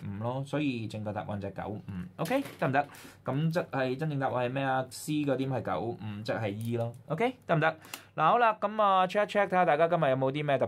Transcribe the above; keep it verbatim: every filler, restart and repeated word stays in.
五咯，所以正確答案就係九五。OK 得唔得？咁即係真正答案係咩啊 ？C 個點係九五，即係 E 咯。OK 得唔得？嗱好啦，咁啊 check 一 check 睇下大家今日有冇啲咩特